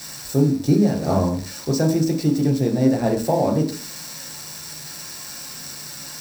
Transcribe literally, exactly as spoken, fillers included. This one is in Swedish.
fungerar. Ja. Och sen finns det kritiker som säger nej, det här är farligt.